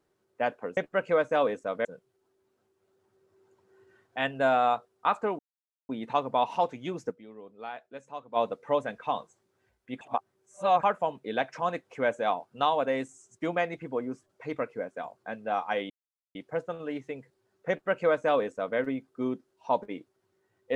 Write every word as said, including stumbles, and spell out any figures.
that person. HyperQSL is a very and uh, after we talk about how to use the build, let's talk about the pros and cons. Because so apart from electronic Q S L, nowadays still many people use paper Q S L, and uh, I personally think paper Q S L is a very good hobby.